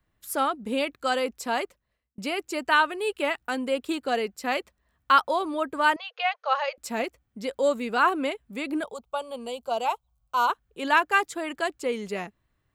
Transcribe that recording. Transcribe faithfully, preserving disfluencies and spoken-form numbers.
सँ भेंट करैत छथि जे चेतावनीकेँ अनदेखी करैत छथि आ ओ मोटवानीकेँ कहैत छथि जे ओ विवाहमे विघ्न उत्पन्न नहि करय आ इलाका छोड़ि कऽ चलि जाय।